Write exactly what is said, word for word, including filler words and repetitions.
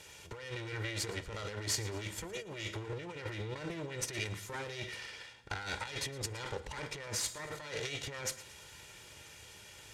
brand new interviews that we put out every single week. Three a week. We're doing every Monday, Wednesday, and Friday. Uh, iTunes and Apple Podcasts, Spotify, Acast,